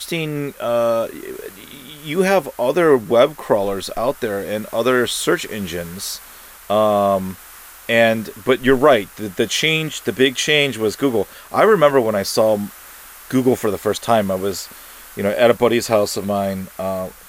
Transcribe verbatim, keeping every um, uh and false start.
interesting. Uh, you have other web crawlers out there and other search engines, um, and but you're right. The, the change, the big change was Google. I remember when I saw Google for the first time. I was, you know, at a buddy's house of mine, uh,